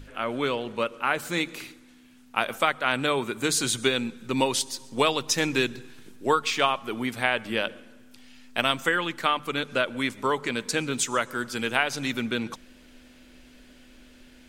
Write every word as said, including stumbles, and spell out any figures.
I will, but I think, I, in fact, I know that this has been the most well-attended workshop that we've had yet. And I'm fairly confident that we've broken attendance records, and it hasn't even been